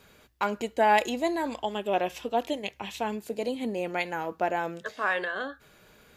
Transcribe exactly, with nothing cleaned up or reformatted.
Ankita, even, um, oh my god, I forgot the name, I'm forgetting her name right now, but, um... Aparna.